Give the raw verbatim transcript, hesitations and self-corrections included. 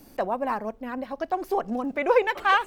แต่ว่าเวลารดน้ำเนี่ยเขาก็ต้องสวดมนต์ไปด้วยนะคะ